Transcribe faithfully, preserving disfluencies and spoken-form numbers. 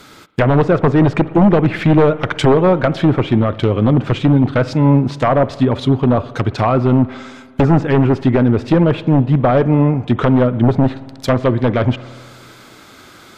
Ja, man muss erstmal sehen, es gibt unglaublich viele Akteure, ganz viele verschiedene Akteure, ne, mit verschiedenen Interessen, Startups, die auf Suche nach Kapital sind, Business Angels, die gerne investieren möchten. Die beiden, die können ja, die müssen nicht zwangsläufig in der gleichen